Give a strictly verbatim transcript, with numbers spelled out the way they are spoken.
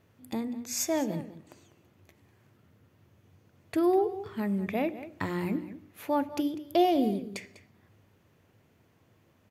and seven. Two hundred forty-eight.